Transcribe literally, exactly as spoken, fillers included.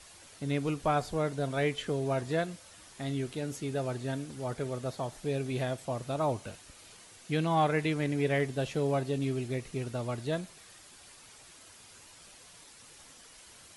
enable password, then write show version, and you can see the version whatever the software we have for the router. You know already when we write the show version, you will get here the version.